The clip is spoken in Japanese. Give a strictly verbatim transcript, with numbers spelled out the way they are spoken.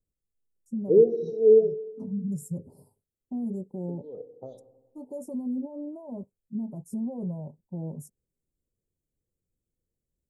そんなことあるんですよ。なので、こう、はい、まあ、こうその日本のなんか地方のこう